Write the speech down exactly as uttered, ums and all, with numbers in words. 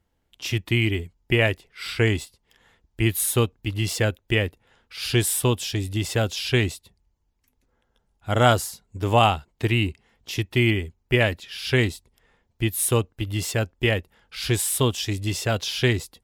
четыре, пять, шесть, пятьсот пятьдесят пять, шестьсот шестьдесят шесть. Раз, два, три, четыре, пять, шесть, пятьсот пятьдесят пять, шестьсот шестьдесят шесть.